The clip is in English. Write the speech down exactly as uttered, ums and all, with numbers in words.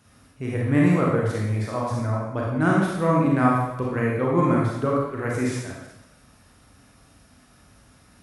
He had many weapons in his arsenal, but none strong enough to break a woman's dog resistance.